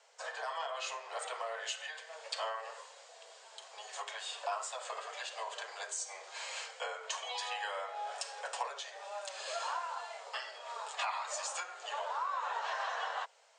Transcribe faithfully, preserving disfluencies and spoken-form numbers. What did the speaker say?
Dritte haben wir aber schon öfter mal gespielt. Ähm, nie wirklich ernsthaft veröffentlicht, nur auf dem letzten äh, Tonträger Apology. Haha, siehst du?